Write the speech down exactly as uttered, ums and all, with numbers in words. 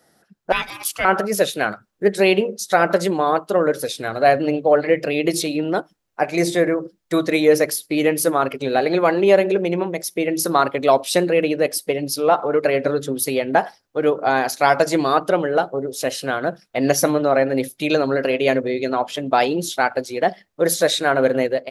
Strategy സെഷനാണ്. ഇത് trading strategy മാത്രമുള്ള ഒരു സെഷനാണ്. അതായത് നിങ്ങൾക്ക് ഓൾറെഡി ട്രേഡ് ചെയ്യുന്ന അറ്റ്ലീസ്റ്റ് ഒരു ടു ത്രീ ഇയേഴ്സ് എക്സ്പീരിയൻസ് മാർക്കറ്റിലുള്ള, അല്ലെങ്കിൽ വൺ ഇയർ എങ്കിലും മിനിമം എക്സ്പീരിയൻസ് മാർക്കറ്റിൽ ഓപ്ഷൻ ട്രേഡ് ചെയ്ത എക്സ്പീരിയൻസ് ഉള്ള ഒരു ട്രേഡർ ചൂസ് ചെയ്യേണ്ട ഒരു സ്ട്രാറ്റജി മാത്രമുള്ള ഒരു സെഷനാണ്. എൻ എസ് എം എന്ന് പറയുന്ന നിഫ്റ്റിയിൽ നമ്മൾ ട്രേഡ് ചെയ്യാൻ ഉപയോഗിക്കുന്ന ഓപ്ഷൻ ബൈയിങ് സ്ട്രാറ്റജിയുടെ ഒരു സെഷനാണ് വരുന്നത്. ഇത്